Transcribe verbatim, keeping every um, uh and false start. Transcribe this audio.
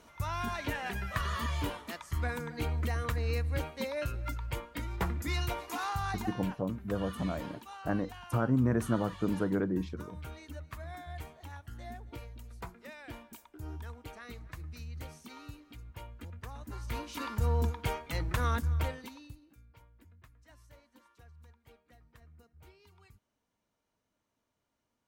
Fire that's burning down everything. Feel the fire. Komutan ve vatan haini. Yani tarihin neresine baktığımıza göre değişir bu.